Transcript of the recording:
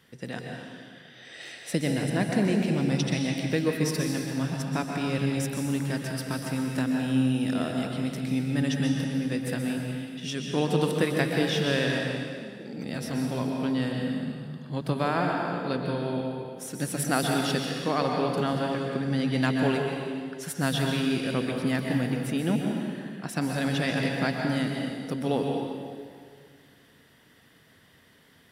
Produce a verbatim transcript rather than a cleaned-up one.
Teda sedemnásť na klinike, máme ešte aj nejaký back office, ktorý nám pomáha s papiermi, s komunikáciou s pacientami, nejakými takými manažmentovými vecami. Čiže bolo to dovtedy také, že ja som bola úplne hotová, lebo sme sa snažili všetko, ale bolo to naozaj, ako by sme niekde na poli sa snažili robiť nejakú medicínu. A samozrejme, že aj adekvátne to bolo